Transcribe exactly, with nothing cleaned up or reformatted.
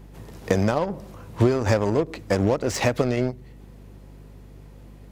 And now we'll have a look at what is happening